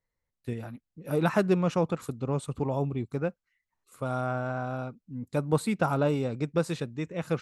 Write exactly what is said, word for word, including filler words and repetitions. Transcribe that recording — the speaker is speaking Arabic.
يعني إلى حد ما شاطر في الدراسة طول عمري وكده، فكانت بسيطة عليا. جيت بس شديت آخر